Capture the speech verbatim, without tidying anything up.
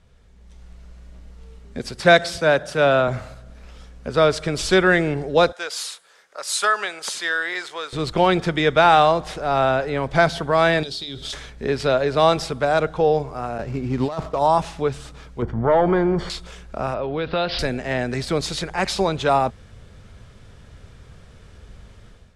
It's a text that, uh, as I was considering what this uh, sermon series was, was going to be about, uh, you know, Pastor Brian is is, uh, is on sabbatical. Uh, he, he left off with with Romans uh, with us, and, and he's doing such an excellent job.